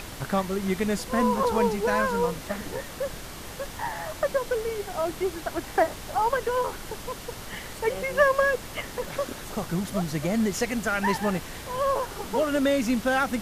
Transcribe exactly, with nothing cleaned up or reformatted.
I can't believe you're going to spend the twenty thousand oh, on travel. I can't believe it. Oh, Jesus, that was fair. Oh, my God. Thank you so much. I've got goosebumps again. The second time this morning. What an amazing pair. I think